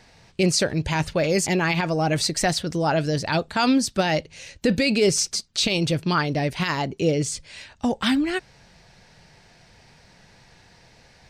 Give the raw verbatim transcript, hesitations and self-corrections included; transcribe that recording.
in certain pathways. And I have a lot of success with a lot of those outcomes. But the biggest change of mind I've had is, oh, I'm not